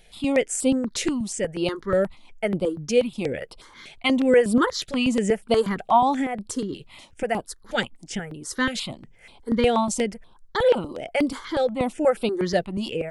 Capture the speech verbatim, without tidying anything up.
hear it sing too," said the emperor, and they did hear it, and were as much pleased as if they had all had tea, for that's quite the Chinese fashion. And they all said, "Oh," and held their forefingers up in the air